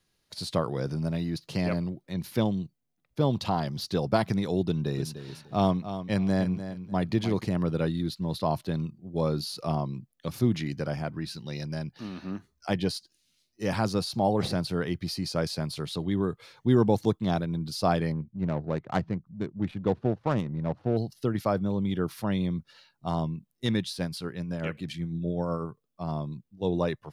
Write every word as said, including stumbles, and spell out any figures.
to start with, and then I used Canon yep. in film film time still back in the olden days. days. Um, um, and then, and then my digital my... camera that I used most often was um, a Fuji that I had recently. And then mm-hmm. I just, it has a smaller sensor, A P C size sensor. So we were, we were both looking at it and deciding, you know, like, I think that we should go full frame, you know, full thirty-five millimeter frame um, image sensor in there. Yep. Gives you more um, low light per-